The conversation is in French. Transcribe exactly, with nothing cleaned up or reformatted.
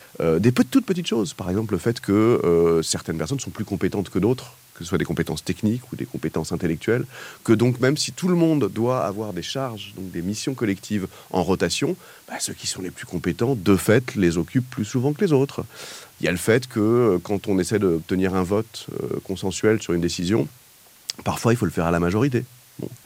Euh, des pe- toutes petites choses. Par exemple, le fait que euh, certaines personnes sont plus compétentes que d'autres, que ce soit des compétences techniques ou des compétences intellectuelles, que donc même si tout le monde doit avoir des charges, donc des missions collectives en rotation, bah, ceux qui sont les plus compétents, de fait, les occupent plus souvent que les autres. Il y a le fait que quand on essaie d'obtenir un vote euh, consensuel sur une décision, parfois il faut le faire à la majorité. Bon.